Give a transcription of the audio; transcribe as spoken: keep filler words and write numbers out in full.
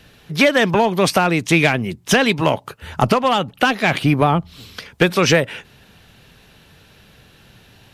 Jeden blok dostali cigáni, celý blok. A to bola taká chyba, pretože